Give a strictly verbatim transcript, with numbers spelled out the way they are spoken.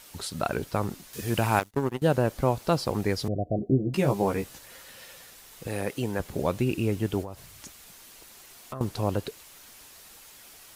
och så där, utan hur det här började pratas om, det som i alla fall U G har varit eh, inne på, det är ju då att antalet